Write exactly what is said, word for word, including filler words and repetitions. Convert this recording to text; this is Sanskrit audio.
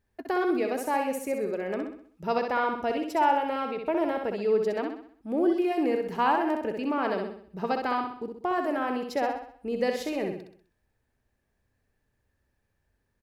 भवतां व्यवसायस्य विवरणं, भवतां परिचालना विपणन परियोजनं, मूल्य निर्धारण प्रतिमानं, भवताम् उत्पादनानि च निदर्शयन्तु।